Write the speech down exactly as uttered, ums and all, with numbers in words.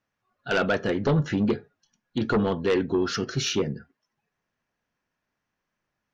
À la bataille d'Ampfing, il commande l'aile gauche autrichienne.